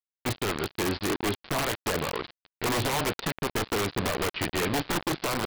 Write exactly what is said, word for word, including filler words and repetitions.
services. It was product demos. It was all the technical things about what you did. We focused on the